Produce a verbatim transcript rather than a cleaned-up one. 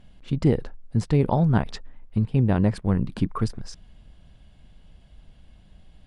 She did, and stayed all night, and came down next morning to keep Christmas.